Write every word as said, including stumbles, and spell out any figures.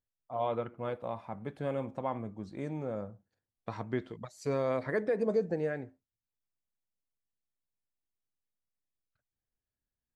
اه دارك نايت، اه حبيته يعني طبعا من الجزئين، آه، فحبيته. بس آه، الحاجات دي قديمه جدا يعني.